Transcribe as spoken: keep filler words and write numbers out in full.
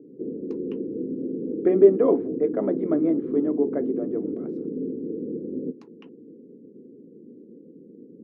Pembe ndovu e kama ji mang'eny fwenyogo ka gidonjo Mombasa.